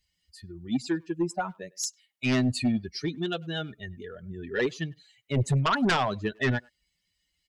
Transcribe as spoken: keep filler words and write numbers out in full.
to the research of these topics and to the treatment of them and their amelioration. And to my knowledge, and I